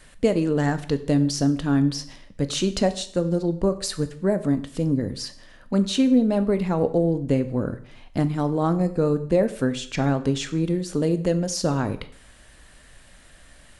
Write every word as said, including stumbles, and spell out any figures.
Betty laughed at them sometimes, but she touched the little books with reverent fingers. When she remembered how old they were, and how long ago their first childish readers laid them aside.